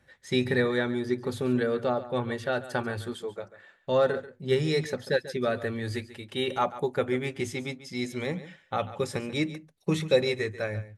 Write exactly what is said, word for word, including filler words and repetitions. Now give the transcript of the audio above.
सीख रहे हो या म्यूजिक को सुन रहे हो तो आपको हमेशा अच्छा महसूस होगा। और यही एक सबसे अच्छी बात है म्यूजिक की, कि आपको कभी भी किसी भी चीज में आपको संगीत खुश कर ही देता है।